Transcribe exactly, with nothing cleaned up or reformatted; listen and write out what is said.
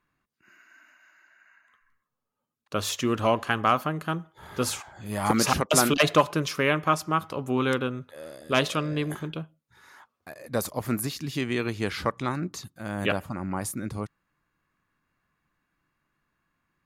dass Stuart Hall keinen Ball fangen kann? Dass ja, mit Schottland das vielleicht doch den schweren Pass macht, obwohl er den äh, leichteren nehmen könnte? Das Offensichtliche wäre hier Schottland, äh, ja. davon am meisten enttäuscht.